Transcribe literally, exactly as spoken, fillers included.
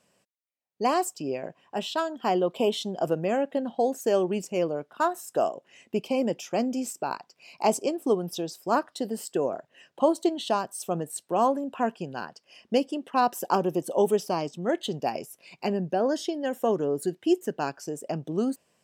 Last year, a Shanghai location of American wholesale retailer Costco became a trendy spot as influencers flocked to the store, posting shots from its sprawling parking lot, making props out of its oversized merchandise, and embellishing their photos with pizza boxes and blue